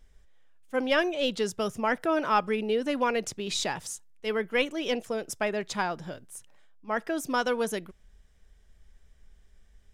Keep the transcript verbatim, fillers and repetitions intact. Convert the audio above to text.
From young ages, both Marco and Aubrey knew they wanted to be chefs. They were greatly influenced by their childhoods. Marco's mother was a